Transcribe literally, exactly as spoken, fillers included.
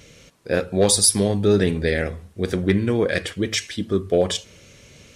There was a small building there, with a window at which people bought